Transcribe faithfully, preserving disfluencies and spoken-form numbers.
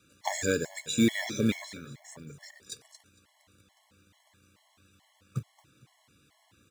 I heard a huge humming from the pit.